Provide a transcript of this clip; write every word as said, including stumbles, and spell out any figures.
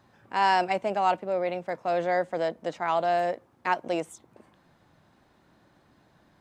Um, I think a lot of people are waiting for closure for the, the trial to at least